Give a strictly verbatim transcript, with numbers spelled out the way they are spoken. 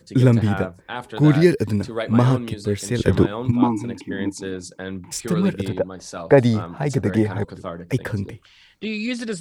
ꯂꯝꯕꯤꯗ ꯀꯨꯔꯤꯌꯔ ꯑꯗꯨꯅ ꯃꯍꯥꯛꯀꯤ ꯄꯥꯔꯁꯦꯜ ꯑꯗꯨ ꯃꯥꯡꯍꯟꯈꯤꯕ ꯀꯁꯇꯃꯔ ꯑꯗꯨꯗ ꯀꯔꯤ ꯍꯥꯏꯒꯗꯒꯦ ꯍꯥꯏꯕꯗꯨ ꯑꯩ ꯈꯪꯗꯦ꯫